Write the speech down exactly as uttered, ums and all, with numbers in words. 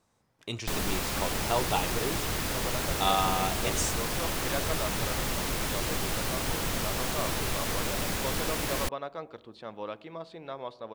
interested me. It's called Helldivers. Uh, it's